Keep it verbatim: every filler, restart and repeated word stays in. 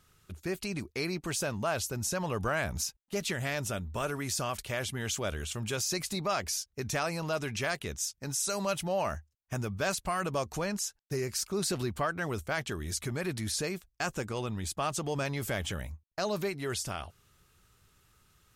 fifty to eighty percent less than similar brands. Get your hands on buttery soft cashmere sweaters from just sixty bucks, Italian leather jackets, and so much more. And the best part about Quince, they exclusively partner with factories committed to safe, ethical, and responsible manufacturing. Elevate your style